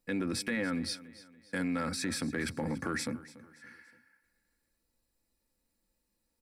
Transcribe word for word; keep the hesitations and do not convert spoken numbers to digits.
into the stands and uh, see some baseball in person.